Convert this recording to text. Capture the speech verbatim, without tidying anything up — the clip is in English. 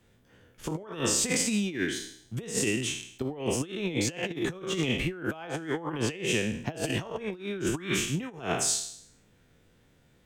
For more than sixty years, Vistage, the world's leading executive coaching and peer advisory organization, has been helping leaders reach new heights.